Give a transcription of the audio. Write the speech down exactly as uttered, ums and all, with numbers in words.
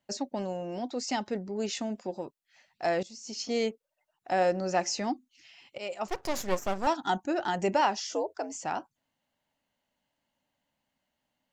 façon qu'on nous monte aussi un peu le bourrichon pour euh, justifier euh, nos actions. Et en fait, toi, je voulais savoir un peu un débat à chaud comme ça.